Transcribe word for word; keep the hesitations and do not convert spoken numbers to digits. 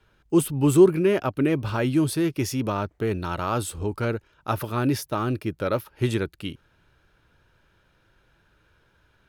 اس بزرگ نے اپنے بھائیوں سے کسی بات پہ ناراض ہو کر افغانستان کی طرف ہجرت کی۔